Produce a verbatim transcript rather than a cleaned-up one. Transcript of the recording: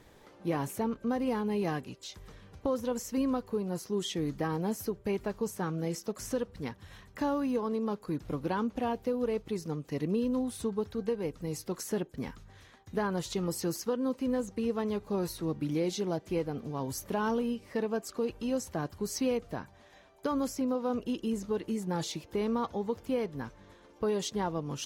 Ja sam Marijana Jagić. Pozdrav svima koji nas slušaju danas u petak osamnaestog srpnja, kao i onima koji program prate u repriznom terminu u subotu devetnaestog srpnja. Danas ćemo se osvrnuti na zbivanja koja su obilježila tjedan u Australiji, Hrvatskoj i ostatku svijeta. Donosimo vam i izbor iz naših tema ovog tjedna. Pojašnjavamo što